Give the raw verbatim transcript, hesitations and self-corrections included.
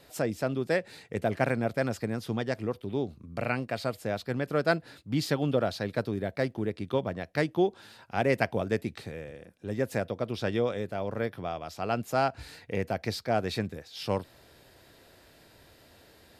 izan dute eta elkarren artean azkenean Zumaiak lortu du. Branka sartzea azken metroetan bi segundora sailkatu dira Kaikurekiko, baina Kaiku areetako aldetik e, lehiatzea tokatu zaio eta horrek ba, ba zalantza eta kezka desente sort